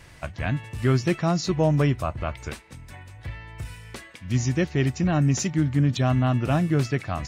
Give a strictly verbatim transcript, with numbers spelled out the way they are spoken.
Gözde Kansu bombayı patlattı. Dizide Ferit'in annesi Gülgün'ü canlandıran Gözde Kansu,